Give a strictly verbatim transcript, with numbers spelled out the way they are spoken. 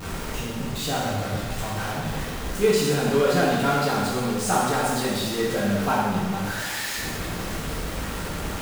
停下来的访谈，因为其实很多人像你刚刚讲说，你上架之前其实也等了半年嘛。